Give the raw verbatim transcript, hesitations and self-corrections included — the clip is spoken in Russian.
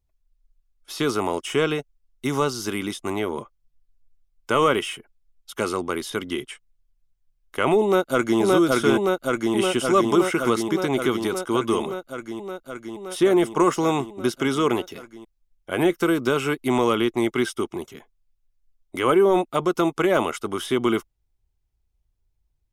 Все замолчали и воззрились на него. «Товарищи», — сказал Борис Сергеевич, — «коммуна организуется из числа бывших воспитанников детского дома. Все они в прошлом беспризорники, а некоторые даже и малолетние преступники. Говорю вам об этом прямо, чтобы все были в